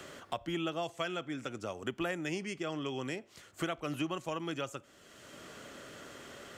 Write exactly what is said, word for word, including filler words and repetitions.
Appeal लगाओ, final appeal तक जाओ। रिप्लाई नहीं भी किया उन लोगों ने, फिर आप कंज्यूमर फोरम में जा सकते